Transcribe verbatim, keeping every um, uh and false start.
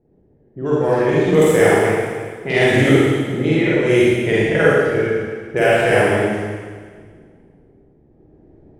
You were born into a family, and you immediately inherited that family.